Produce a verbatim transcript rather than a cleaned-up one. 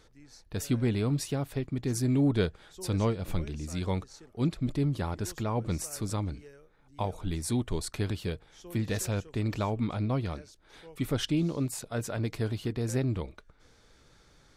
Das Jubiläumsjahr fällt mit der Synode zur Neuevangelisierung und mit dem Jahr des Glaubens zusammen. Auch Lesothos Kirche will deshalb den Glauben erneuern. Wir verstehen uns als eine Kirche der Sendung.